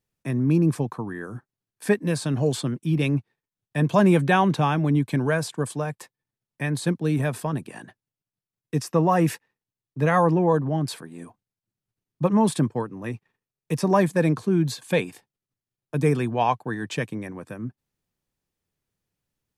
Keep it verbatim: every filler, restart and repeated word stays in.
and meaningful career, fitness and wholesome eating, and plenty of downtime when you can rest, reflect, and simply have fun again. It's the life that our Lord wants for you. But most importantly, it's a life that includes faith, a daily walk where you're checking in with Him,